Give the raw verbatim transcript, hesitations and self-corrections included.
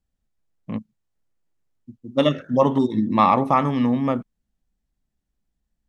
مم. خد بالك برضو معروف عنهم ان هم